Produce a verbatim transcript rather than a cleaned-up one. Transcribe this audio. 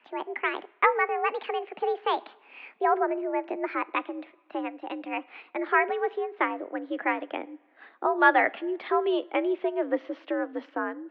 He went and cried, "Oh, mother, let me come in for pity's sake." The old woman who lived in the hut beckoned to him to enter, and hardly was he inside when he cried again, "Oh, mother, can you tell me anything of the sister of the sun?"